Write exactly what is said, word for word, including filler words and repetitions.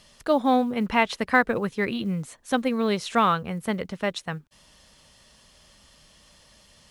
Go home and patch the carpet with your Eatons, something really strong, and send it to fetch them.